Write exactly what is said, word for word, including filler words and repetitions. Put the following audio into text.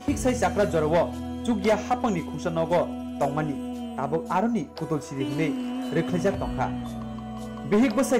ठीक sai sakra jorwo chugya hapangni khungsanogo tongmani tabok aroni kutol siri hune rekhajak tongkha behik bosai